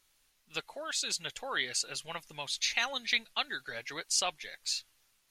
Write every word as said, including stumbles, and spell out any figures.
The course is notorious as one of the most challenging undergraduate subjects.